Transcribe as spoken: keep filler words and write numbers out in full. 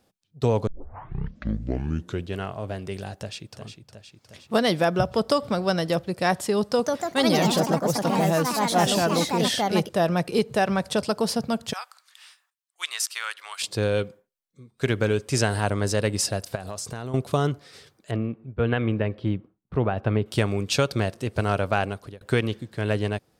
dolgozóban működjön a, a vendéglátás itthon. Van egy weblapotok, meg van egy applikációtok. Mennyien csatlakoztak ehhez vásárlók és éttermek? Éttermek csatlakozhatnak csak? Úgy néz ki, hogy most uh, körülbelül tizenháromezer regisztrált felhasználónk van. Ebből nem mindenki próbálta még ki a Munchot, mert éppen arra várnak, hogy a környékükön legyenek